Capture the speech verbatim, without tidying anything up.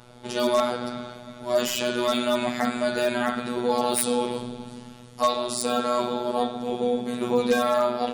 جواد وأشهد أن محمدا عبده ورسوله أرسله ربه بالهدى